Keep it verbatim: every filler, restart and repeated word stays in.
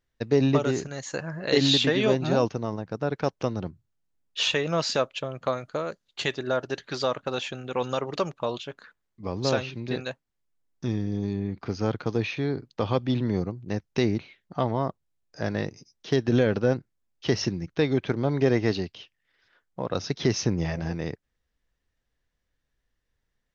E, belli bir Parası neyse. E, belli bir şey yok güvence mu? altına alana kadar katlanırım. Şeyi nasıl yapacaksın kanka? Kedilerdir, kız arkadaşındır. Onlar burada mı kalacak? Vallahi Sen şimdi gittiğinde. e, kız arkadaşı daha bilmiyorum. Net değil ama yani kedilerden kesinlikle götürmem gerekecek. Orası kesin yani hani